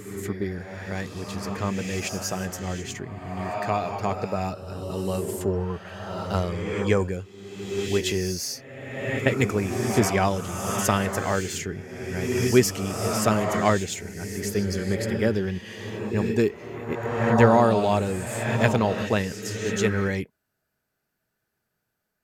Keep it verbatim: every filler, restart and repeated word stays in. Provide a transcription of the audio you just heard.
for beer, right? Which is a combination of science and artistry. And you've ca- talked about a love for um, yoga, which is technically physiology, science and artistry, right? Whiskey is science and artistry. Right? These things are mixed together, and you know the, it, there are a lot of ethanol plants that generate